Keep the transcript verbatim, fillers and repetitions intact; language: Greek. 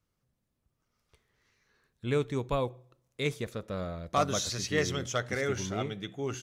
Λέω ότι ο ΠΑΟΚ έχει αυτά τα. Πάντως, σε σχέση με τους ακραίους αμυντικούς